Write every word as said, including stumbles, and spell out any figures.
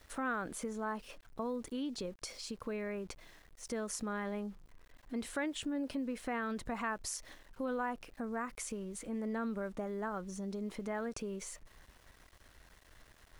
France is like old Egypt, she queried, still smiling. And Frenchmen can be found, perhaps, who are like Araxes in the number of their loves and infidelities.